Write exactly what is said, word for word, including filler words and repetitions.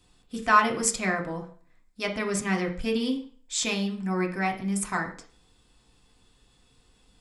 He thought it was terrible, yet there was neither pity, shame, nor regret in his heart.